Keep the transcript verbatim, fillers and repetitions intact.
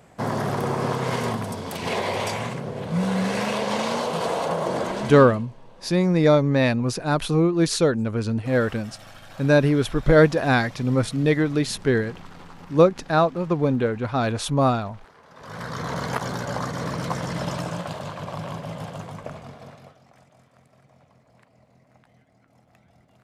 Durham, seeing the young man, was absolutely certain of his inheritance, and that he was prepared to act in a most niggardly spirit, looked out of the window to hide a smile.